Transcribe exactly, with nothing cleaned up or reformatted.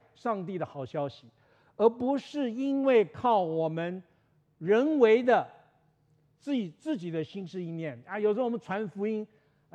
上帝的好消息，而不是因为靠我们人为的自己自己的心思意念啊。有时候我们传福音，